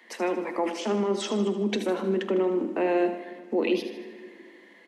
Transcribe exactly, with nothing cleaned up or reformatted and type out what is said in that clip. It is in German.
zwei Euro Verkaufssteuer haben wir schon so gute Sachen mitgenommen, äh, wo ich